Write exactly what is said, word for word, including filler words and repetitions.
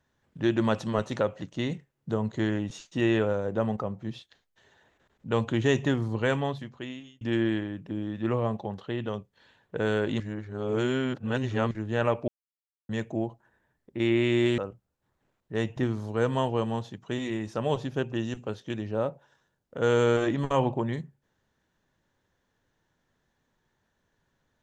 de, de mathématiques appliquées, donc euh, ici euh, dans mon campus. Donc, euh, j'ai été vraiment surpris de, de, de le rencontrer. Donc, euh, il- je, je, même je je viens là pour le premier cours et j'ai été vraiment, vraiment surpris. Et ça m'a aussi fait plaisir parce que déjà, euh, il m'a reconnu.